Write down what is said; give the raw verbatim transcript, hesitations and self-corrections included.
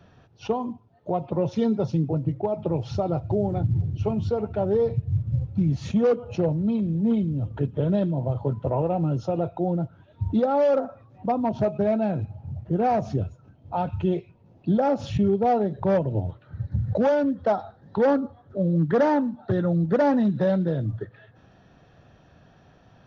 Son cuatrocientas cincuenta y cuatro salas cunas, son cerca de dieciocho mil niños que tenemos bajo el programa de salas cunas, y ahora vamos a tener, gracias a que la ciudad de Córdoba cuenta con un gran, pero un gran intendente,